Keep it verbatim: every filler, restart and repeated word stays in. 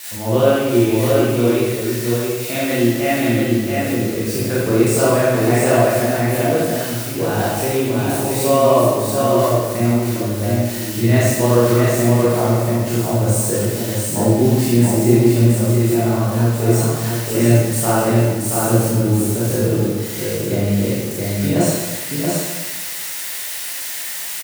والله اعمل اعمل اعمل فكره كويسه واعمل حاجه واعمل حاجه وهتلاقي فرصه فرصه لناس بره ناس بره تعرفهم تشوفهم بس موجود في ناس كتير في ناس كتير فعلا عندها كويسه في ناس بتساعد ناس بتساعد يعني يعني في ناس في ناس